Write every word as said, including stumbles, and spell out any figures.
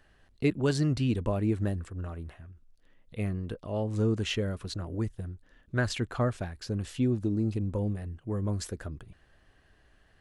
It was indeed a body of men from Nottingham, and although the sheriff was not with them, Master Carfax and a few of the Lincoln bowmen were amongst the company.